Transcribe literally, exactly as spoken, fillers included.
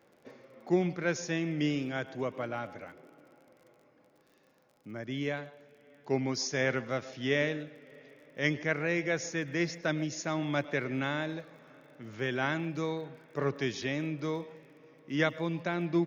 Cumpra-se em mim a tua palavra. Maria, como serva fiel, encarrega-se desta missão maternal, velando, protegendo e apontando o